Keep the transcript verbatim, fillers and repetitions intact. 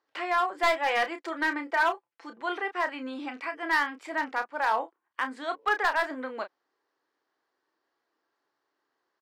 जोबथायाव जायगायारि टुर्नामेन्टआव फुटबल रेफारिनि हेंथा गोनां थिरांथाफोराव आं जोबोद रागा जोंदोंमोन।